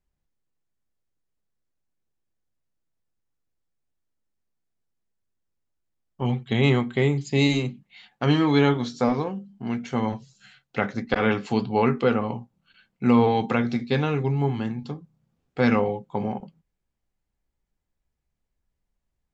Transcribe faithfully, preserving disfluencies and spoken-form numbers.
Ok, ok, sí. A mí me hubiera gustado mucho practicar el fútbol, pero lo practiqué en algún momento, pero como